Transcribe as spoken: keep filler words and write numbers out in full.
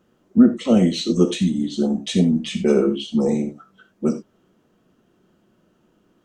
Replace the T's in Tim Tebow's name with